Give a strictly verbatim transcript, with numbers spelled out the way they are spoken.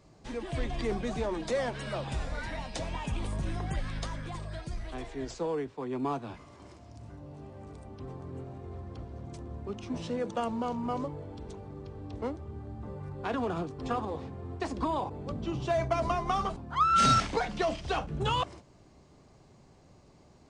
Them freaks getting busy on the dance floor. I feel sorry for your mother. What you say about my mama? Huh? I don't want to have trouble. Just go. What you say about my mama? Break yourself. No.